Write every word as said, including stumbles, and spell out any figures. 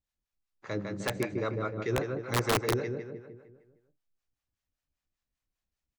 كان ساكن جنبك كده، حاجة زي كده.